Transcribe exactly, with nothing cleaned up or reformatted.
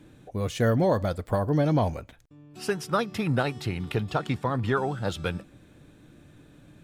We'll share more about the program in a moment. Since nineteen nineteen, Kentucky Farm Bureau has been